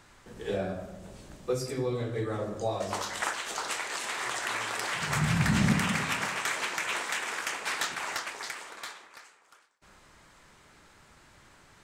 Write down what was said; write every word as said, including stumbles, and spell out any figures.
Yeah. Let's give Logan a big round of applause.